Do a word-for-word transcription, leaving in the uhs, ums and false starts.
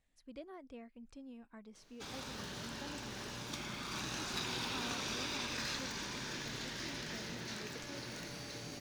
So we did not dare continue our dispute openly in front of him.